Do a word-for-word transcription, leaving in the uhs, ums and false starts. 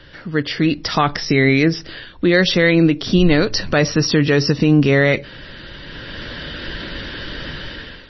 Retreat Talk series. We are sharing the keynote by Sister Josephine Garrick.